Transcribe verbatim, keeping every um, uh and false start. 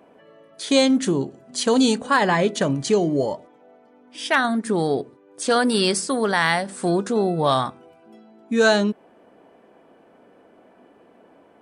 天主，求你快来拯救我。上主，求你速来扶助我。愿